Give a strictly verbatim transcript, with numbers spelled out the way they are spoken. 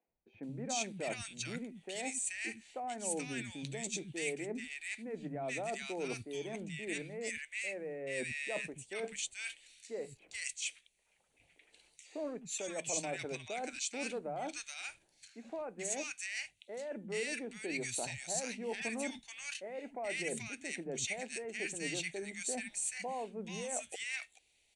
Şimdi bir ancak bir ise ikisi aynı olduğu için denklik değerim nedir ya da doğruluk değerim bir mi? Evet, yapıştır, geç. Son üçler yapalım arkadaşlar. Burada da ifade eğer böyle gösteriyorsa her şey okunur. Eğer ifade bu şekilde ters E şeklinde gösterilmişse bazı diye